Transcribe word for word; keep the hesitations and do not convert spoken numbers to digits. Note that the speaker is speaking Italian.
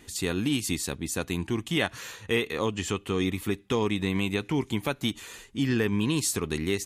sia all'ISIS, avvistate in Turchia e oggi sotto i riflettori dei media turchi. Infatti il ministro degli esteri